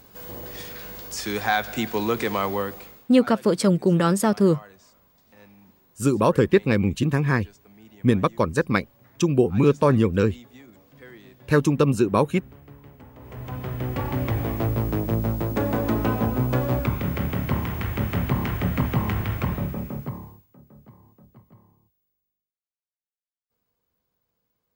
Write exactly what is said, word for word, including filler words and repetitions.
Nhiều cặp vợ chồng cùng đón giao thừa. Dự báo thời tiết ngày chín tháng hai, miền Bắc còn rét mạnh, Trung Bộ mưa to nhiều nơi. Theo Trung tâm Dự báo Khí